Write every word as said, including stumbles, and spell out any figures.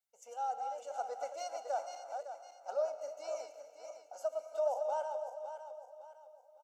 יצירה האדירים שלך ותטיב איתה. הלא אם תטיב, עזוב אותו, מה אתה?